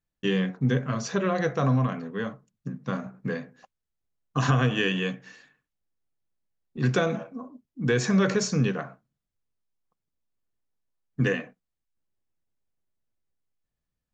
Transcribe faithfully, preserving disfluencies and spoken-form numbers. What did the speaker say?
예, 근데 아, 새를 하겠다는 건 아니고요. 일단, 네. 아, 예, 예. 일단, 네, 생각했습니다. 네.